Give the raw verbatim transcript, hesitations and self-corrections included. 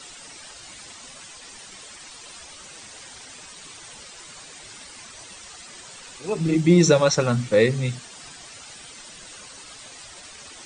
Bi bisa مثلا فاهمني.